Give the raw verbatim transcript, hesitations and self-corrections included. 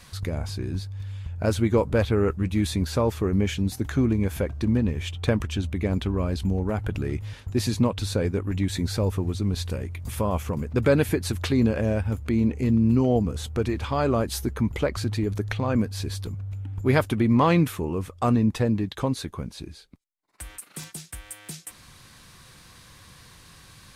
gases. As we got better at reducing sulfur emissions, the cooling effect diminished. Temperatures began to rise more rapidly. This is not to say that reducing sulfur was a mistake. Far from it. The benefits of cleaner air have been enormous, but it highlights the complexity of the climate system. We have to be mindful of unintended consequences.